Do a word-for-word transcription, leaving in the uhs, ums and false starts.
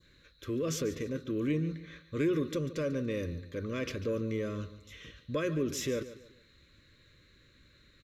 thu a soi the na turin ril ru chong chai na nen kan ngai thadon nia Bible share